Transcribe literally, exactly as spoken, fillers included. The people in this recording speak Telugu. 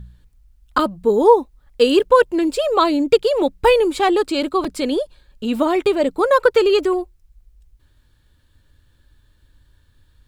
అబ్బో! ఎయిర్పోర్ట్ నుంచి మా ఇంటికి ముప్పై నిమిషాల్లో చేరుకోవచ్చని ఇవాల్టి వరకు నాకు తెలియదు.